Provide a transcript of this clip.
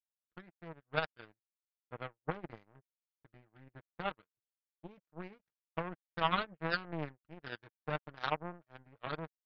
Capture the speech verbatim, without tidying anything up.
appreciated records that are waiting to be rediscovered. Each week, hosts Sean, Jeremy, and Peter discuss an album and the artist's